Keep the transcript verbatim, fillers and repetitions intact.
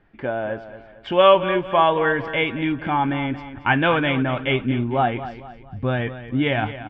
because twelve new followers, eight new comments. I know it ain't no eight new likes, but yeah.